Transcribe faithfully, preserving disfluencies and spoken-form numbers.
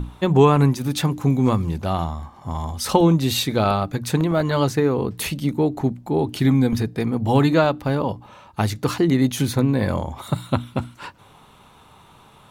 뭐 하는지도 참 궁금합니다. 어, 서은지 씨가 백천님 안녕하세요. 튀기고 굽고 기름 냄새 때문에 머리가 아파요. 아직도 할 일이 줄 섰네요.